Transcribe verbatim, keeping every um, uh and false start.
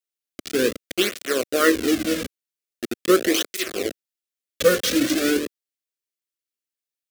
to keep your heart open to Turkish people. Turks